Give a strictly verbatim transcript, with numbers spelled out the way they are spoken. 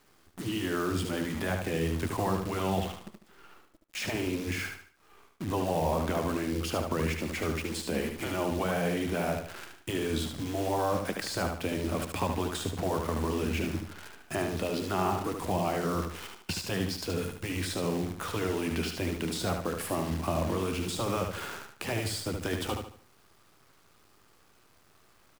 years, maybe decade, the court will change the law governing separation of church and state in a way that is more accepting of public support of religion and does not require states to be so clearly distinct and separate from uh, religion. So the case that they took